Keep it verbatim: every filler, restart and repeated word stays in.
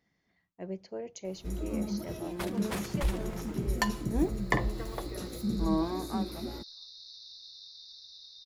و به طور چشمگیر اشتباهات آه